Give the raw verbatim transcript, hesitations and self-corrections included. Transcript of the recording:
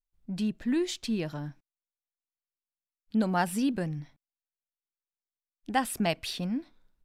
Die Plüschtiere. Nummer sieben. Das Mäppchen,